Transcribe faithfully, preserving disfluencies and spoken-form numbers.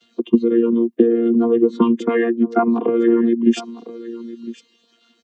Tu z rejonu Nowego Sącza, jak i tam w rejonie bliższym.